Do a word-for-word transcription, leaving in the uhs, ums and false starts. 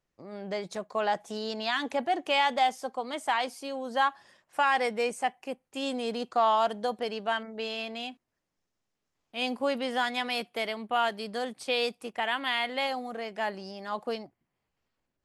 mm, dei cioccolatini, anche perché adesso, come sai, si usa fare dei sacchettini ricordo per i bambini in cui bisogna mettere un po' di dolcetti, caramelle e un regalino. Quindi